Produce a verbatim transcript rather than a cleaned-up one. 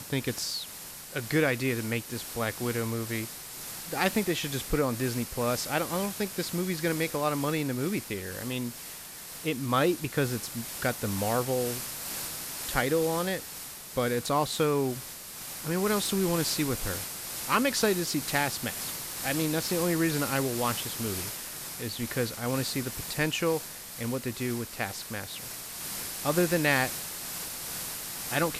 think it's a good idea to make this Black Widow movie. I think they should just put it on Disney Plus. I don't I don't think this movie's going to make a lot of money in the movie theater. I mean, it might because it's got the Marvel title on it, but it's also, I mean, what else do we want to see with her? I'm excited to see Taskmaster. I mean, that's the only reason I will watch this movie, is because I want to see the potential and what they do with Taskmaster. Other than that, I don't